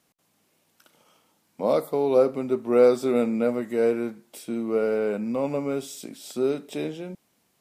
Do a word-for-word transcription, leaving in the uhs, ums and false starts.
Michael opened a browser and navigated to an anonymous search engine.